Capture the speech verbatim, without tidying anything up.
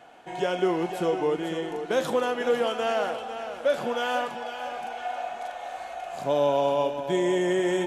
گلو تو بریم. بخونم اینو یا نه؟ بخونم. خواب دیدم